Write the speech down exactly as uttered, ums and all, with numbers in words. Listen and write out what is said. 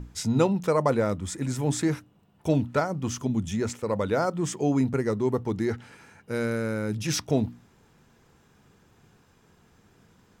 não trabalhados, eles vão ser contados como dias trabalhados ou o empregador vai poder é, descontar